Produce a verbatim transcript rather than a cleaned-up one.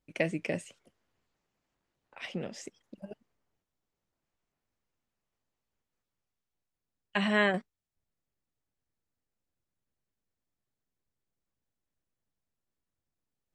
Casi, casi. Ay, no sé. Ajá.